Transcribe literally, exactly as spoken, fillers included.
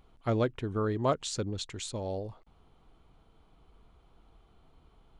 "I liked her very much," said Mister Saul.